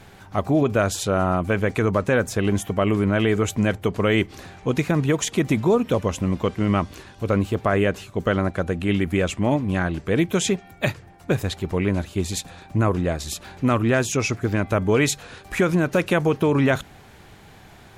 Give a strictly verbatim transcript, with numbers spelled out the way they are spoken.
Ακούγοντας α, βέβαια και τον πατέρα της Ελένης το Παλούδι να λέει εδώ στην ΕΡΤ το πρωί ότι είχαν διώξει και την κόρη του από αστυνομικό τμήμα όταν είχε πάει η άτυχη κοπέλα να καταγγείλει βιασμό, μια άλλη περίπτωση, ε, δεν θες και πολύ να αρχίσεις να ουρλιάζεις. Να ουρλιάζεις όσο πιο δυνατά μπορείς, πιο δυνατά και από το ουρλιαχτό